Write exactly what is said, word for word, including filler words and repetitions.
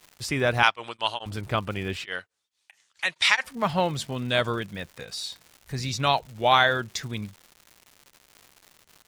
to see that happen with Mahomes and company this year. And Patrick Mahomes will never admit this because he's not wired to en-